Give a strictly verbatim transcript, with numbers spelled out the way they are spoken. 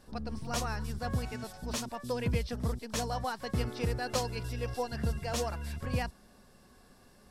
Потом слова, не забыть этот вкус, на повторе вечер крутит голова. Затем череда долгих телефонных разговоров. Приятно